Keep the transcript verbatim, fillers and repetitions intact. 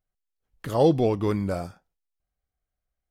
Grauburgunder